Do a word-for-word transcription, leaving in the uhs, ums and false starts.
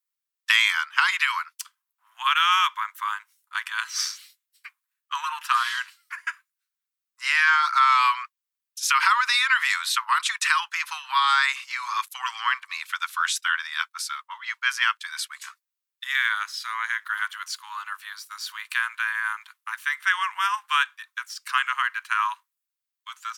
Dan, how you doing? What up? I'm fine, I guess. A little tired. Yeah, um, so how are the interviews? So why don't you tell people why you uh, forlorned me for the first third of the episode? What were you busy up to this weekend? Yeah, so I had graduate school interviews this weekend, and I think they went well, but it's kind of hard to tell with this